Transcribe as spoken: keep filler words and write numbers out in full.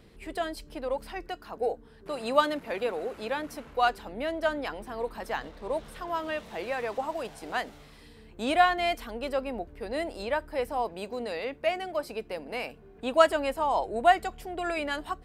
휴전시키도록 설득하고 또 이와는 별개로 이란 측과 전면전 양상으로 가지 않도록 상황을 관리하려고 하고 있지만 이란의 장기적인 목표는 이라크에서 미군을 빼는 것이기 때문에 이 과정에서 우발적 충돌로 인한 확